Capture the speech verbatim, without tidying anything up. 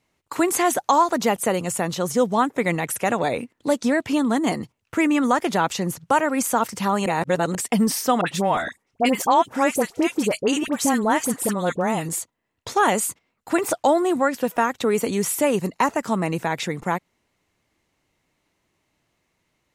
Quince has all the jet-setting essentials you'll want for your next getaway, like European linen, premium luggage options, buttery soft Italian fabrics, and so much more. And it's all priced at fifty to eighty percent less than similar brands. Plus, Quince only works with factories that use safe and ethical manufacturing practices.